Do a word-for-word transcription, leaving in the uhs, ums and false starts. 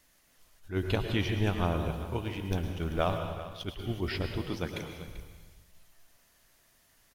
Le quartier général original de la se trouve au château d'Osaka.